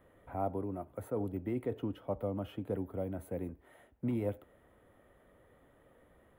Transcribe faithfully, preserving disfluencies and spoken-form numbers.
Háborúnak a szaúdi békecsúcs hatalmas siker Ukrajna szerint. Miért?